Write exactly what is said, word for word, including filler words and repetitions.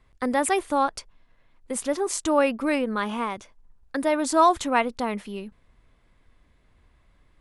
And as I thought, this little story grew in my head, and I resolved to write it down for you.